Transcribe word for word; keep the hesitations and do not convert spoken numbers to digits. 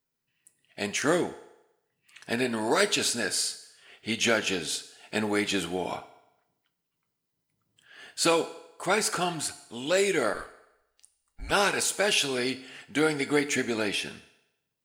and true, and in righteousness he judges and wages war. So Christ comes later, not especially during the Great Tribulation.